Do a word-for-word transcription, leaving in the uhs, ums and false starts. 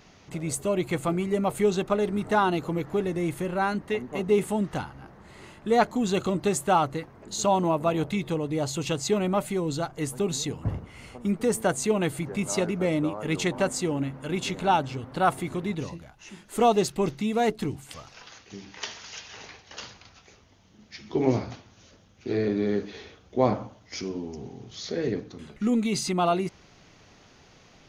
di storiche famiglie mafiose palermitane come quelle dei Ferrante e dei Fontana. Le accuse contestate sono a vario titolo di associazione mafiosa, estorsione, intestazione fittizia di beni, ricettazione, riciclaggio, traffico di droga, frode sportiva e truffa. Come va? quattro, sei, otto. Lunghissima la lista.